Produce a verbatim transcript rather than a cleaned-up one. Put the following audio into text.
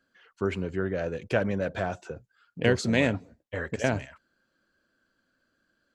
version of your guy that got me in that path to Eric's the man. Eric is yeah. the man.